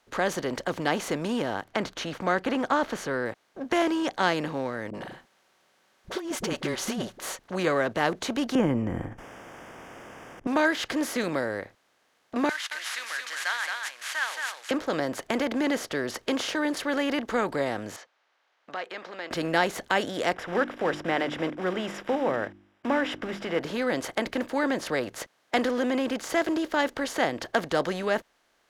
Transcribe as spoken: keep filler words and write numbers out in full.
President of Nicemia and Chief Marketing Officer, Benny Einhorn. Please take your seats. We are about to begin. Marsh Consumer. Marsh Consumer designs, sells, implements, and administers insurance-related programs. By implementing NICE I E X Workforce Management Release four, Marsh boosted adherence and conformance rates and eliminated seventy-five percent of W F